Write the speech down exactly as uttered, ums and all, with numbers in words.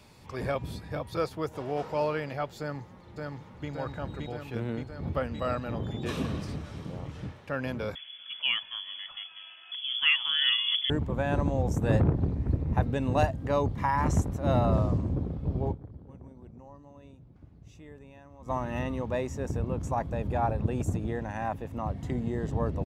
It helps helps us with the wool quality and helps them them be more them, comfortable them, should mm-hmm. by environmental conditions turn into a group of animals that have been let go past um, when we would normally shear the animals on an annual basis. It looks like they've got at least a year and a half, if not two years worth of